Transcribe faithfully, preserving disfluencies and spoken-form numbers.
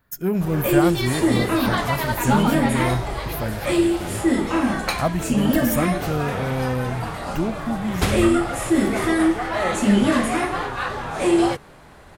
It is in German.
Ist irgendwo im Fernsehen. Was im Fernsehen? Ich weiß nicht. Habe ich eine interessante äh, Doku gesehen?